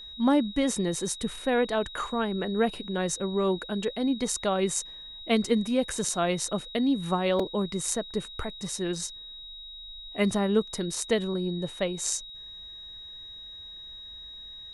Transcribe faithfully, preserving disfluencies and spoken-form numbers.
My business is to ferret out crime and recognize a rogue under any disguise and in the exercise of any vile or deceptive practices. And I looked him steadily in the face.